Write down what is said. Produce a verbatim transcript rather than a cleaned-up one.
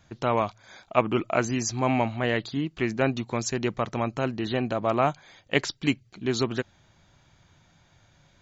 Tawa. Abdul Aziz Mamman Mayaki, président du conseil départemental des jeunes d'Abala, explique les objectifs.